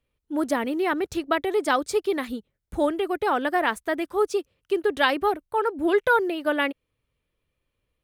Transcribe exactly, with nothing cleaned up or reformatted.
ମୁଁ ଜାଣିନି ଆମେ ଠିକ୍ ବାଟରେ ଯାଉଛେ କି ନାହିଁ । ଫୋନ୍‌ରେ ଗୋଟେ ଅଲଗା ରାସ୍ତା ଦେଖଉଛି, କିନ୍ତୁ ଡ୍ରାଇଭର କ'ଣ ଭୁଲ୍ ଟର୍ଣ୍ଣ ନେଇଗଲାଣି ।